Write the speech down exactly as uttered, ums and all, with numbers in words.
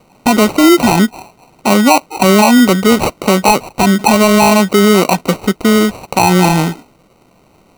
At the same time, a walk along the bridge provides unparalleled view of the city's skyline.